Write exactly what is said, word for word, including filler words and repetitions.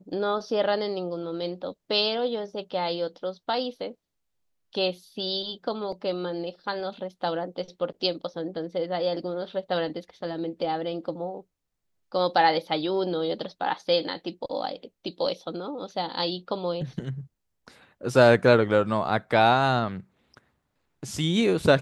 no cierran en ningún momento, pero yo sé que hay otros países que sí como que manejan los restaurantes por tiempos, entonces hay algunos restaurantes que solamente abren como como para desayuno y otros para cena, tipo ay- tipo eso, ¿no? O sea, ahí como es. O sea, claro, claro, no. Acá. Sí, o sea,